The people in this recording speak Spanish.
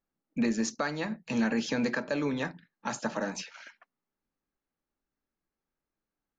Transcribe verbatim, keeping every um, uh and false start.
desde España, en la región de Cataluña, hasta Francia.